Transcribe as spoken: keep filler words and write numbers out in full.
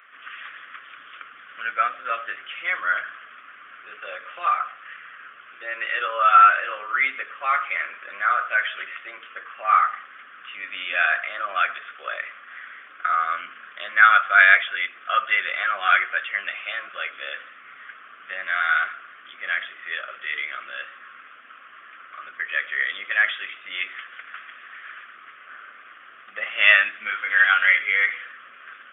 when it bounces off this camera, this uh, clock, then it'll uh, it'll read the clock hands, and now it's actually synced the clock to the uh, analog display. Um, and now if I actually update the analog, if I turn the hands like this, then uh, you can actually see it updating on the on the projector, and you can actually see the hands moving around right here.